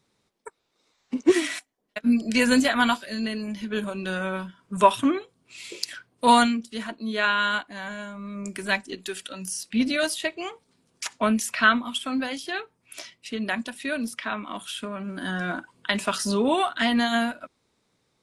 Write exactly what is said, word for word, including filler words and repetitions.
Ähm, Wir sind ja immer noch in den Hibbelhunde-Wochen und wir hatten ja ähm, gesagt, ihr dürft uns Videos schicken und es kamen auch schon welche. Vielen Dank dafür und es kam auch schon äh, einfach so eine